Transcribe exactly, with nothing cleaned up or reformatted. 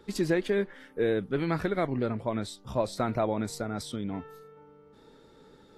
این چیزایی که ببین من خیلی قبول دارم خواستن توانستن است و اینا،